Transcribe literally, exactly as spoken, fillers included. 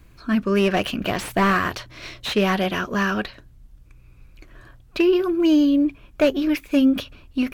I believe I can guess that, she added out loud. Do you mean that you think you